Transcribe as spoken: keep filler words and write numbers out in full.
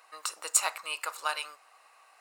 the technique of letting